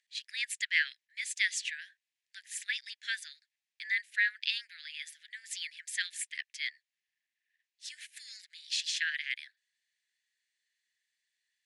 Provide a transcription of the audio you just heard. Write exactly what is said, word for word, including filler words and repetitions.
She glanced about, missed Estra, looked slightly puzzled, and then frowned angrily as the Venusian himself stepped in. "You fooled me," she shot at him.